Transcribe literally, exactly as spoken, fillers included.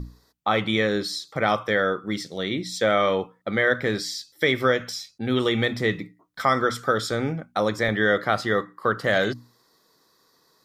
ideas put out there recently. So America's favorite newly minted congressperson, Alexandria Ocasio-Cortez,